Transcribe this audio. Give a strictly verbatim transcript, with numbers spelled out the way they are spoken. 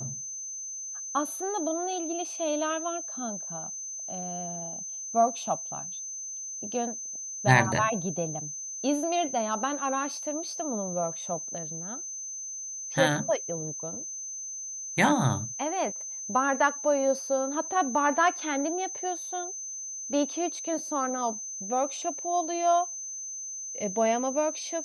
Aslında bununla ilgili şeyler var kanka. Ee, workshoplar. Bir gün Nerede? beraber gidelim. İzmir'de ya ben araştırmıştım bunun workshoplarını. Fiyatı Ha? da uygun. Ya. Evet, bardak boyuyorsun. Hatta bardağı kendin yapıyorsun. Bir iki üç gün sonra o workshop oluyor. E, boyama workshop.